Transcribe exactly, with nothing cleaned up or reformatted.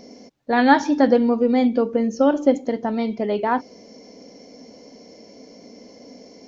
La nascita del movimento open source è strettamente legata